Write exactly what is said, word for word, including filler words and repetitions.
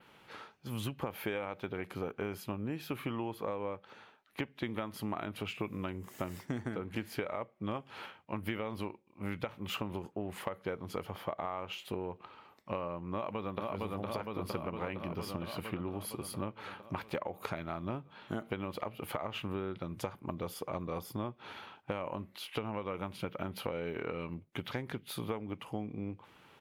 Super fair, hat er direkt gesagt. Es ist noch nicht so viel los, aber gib dem Ganzen mal ein, zwei Stunden, dann, dann, dann geht's hier ab, ne? Und wir waren so, wir dachten schon so, oh fuck, der hat uns einfach verarscht, so. Ähm, ne? Aber dann, aber dann, aber dann, dann beim Reingehen, dass noch nicht so viel los ist, ne? Macht ja auch keiner, ne? Ja. Wenn er uns ab- verarschen will, dann sagt man das anders, ne? Ja, und dann haben wir da ganz nett ein, zwei ähm, Getränke zusammen getrunken.